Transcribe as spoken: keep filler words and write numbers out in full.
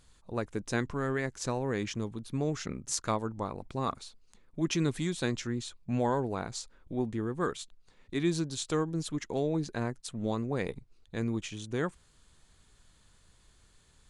like the temporary acceleration of its motion discovered by Laplace, which in a few centuries, more or less, will be reversed. It is a disturbance which always acts one way, and which is therefore